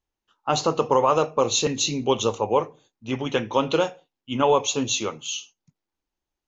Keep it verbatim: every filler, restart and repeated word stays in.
Ha estat aprovada per cent cinc vots a favor, divuit en contra i nou abstencions.